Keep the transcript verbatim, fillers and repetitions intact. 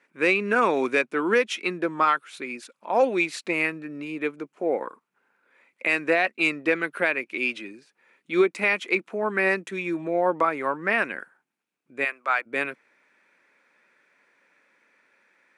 They know that the rich in democracies always stand in need of the poor, and that in democratic ages you attach a poor man to you more by your manner than by benefit.